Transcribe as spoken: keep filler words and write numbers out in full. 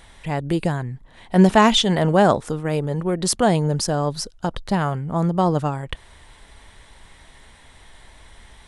had begun, and the fashion and wealth of Raymond were displaying themselves uptown on the boulevard.